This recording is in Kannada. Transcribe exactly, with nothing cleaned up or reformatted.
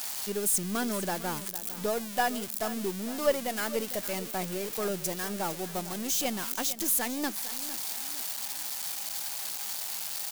ಇರುವ ಸಿನಿಮಾ ನೋಡಿದಾಗ ದೊಡ್ಡದಾಗಿ ತಮ್ಮದು ಮುಂದುವರಿದ ನಾಗರಿಕತೆ ಅಂತ ಹೇಳ್ಕೊಳ್ಳೋ ಜನಾಂಗ ಒಬ್ಬ ಮನುಷ್ಯನ ಅಷ್ಟು ಸಣ್ಣ